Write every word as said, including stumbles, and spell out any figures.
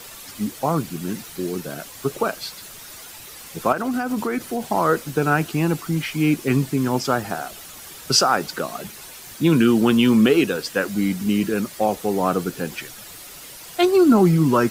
the argument for that request. If I don't have a grateful heart, then I can't appreciate anything else I have. Besides, God, you knew when you made us that we'd need an awful lot of attention. And you know you like